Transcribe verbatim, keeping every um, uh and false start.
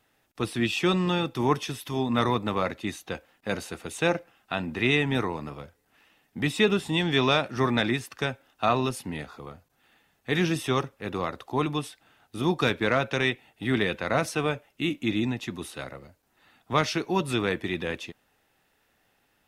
посвященную творчеству народного артиста эр эс эф эс эр Андрея Миронова. Беседу с ним вела журналистка Алла Смехова. Режиссер Эдуард Кольбус, звукооператоры Юлия Тарасова и Ирина Чебусарова. Ваши отзывы о передаче